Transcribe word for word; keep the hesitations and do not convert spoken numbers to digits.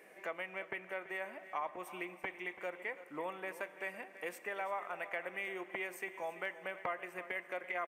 Comment में pin कर दिया है, आप उस लिंक पे क्लिक करके लोन ले सकते हैं। इसके अलावा अनअकैडमी यूपीएससी कॉम्बैट में पार्टिसिपेट करके आप